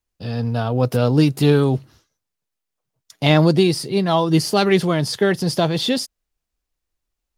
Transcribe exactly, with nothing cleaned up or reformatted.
and uh, what the Elite do. And with these, you know, these celebrities wearing skirts and stuff, it's just